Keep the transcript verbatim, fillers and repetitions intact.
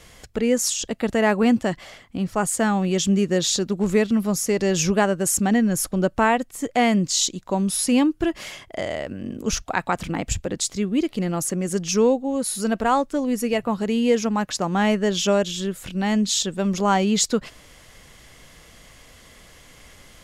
preços. A carteira aguenta. A inflação e as medidas do governo vão ser a jogada da semana na segunda parte. Antes, e como sempre, uh, os, há quatro naipes para distribuir aqui na nossa mesa de jogo. Susana Peralta, Luísa Aguiar Conraria, João Marcos de Almeida, Jorge Fernandes. Vamos lá a isto.